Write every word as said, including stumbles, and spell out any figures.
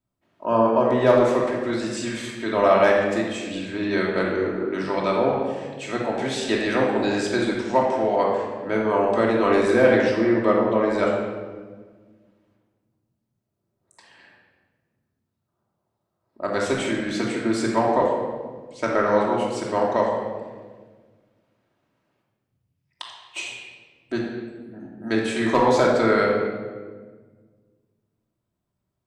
un, un milliard de fois plus positif que dans la réalité que tu vivais euh, bah, le, le jour d'avant. Tu vois qu'en plus, il y a des gens qui ont des espèces de pouvoirs pour euh, même euh, on peut aller dans les airs et jouer au ballon dans les airs. Ah bah ça tu ça tu le sais pas encore. Ça malheureusement tu le sais pas encore. Mais, mais tu commences à te